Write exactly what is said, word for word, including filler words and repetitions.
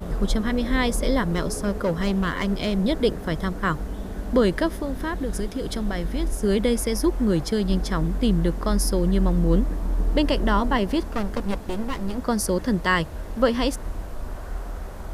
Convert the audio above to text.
không hai hai sẽ là mẹo soi cầu hay mà anh em nhất định phải tham khảo. Bởi các phương pháp được giới thiệu trong bài viết dưới đây sẽ giúp người chơi nhanh chóng tìm được con số như mong muốn. Bên cạnh đó, bài viết còn cập nhật đến bạn những con số thần tài. Vậy hãy